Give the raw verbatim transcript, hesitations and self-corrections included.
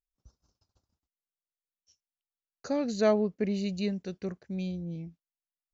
как зовут президента туркмении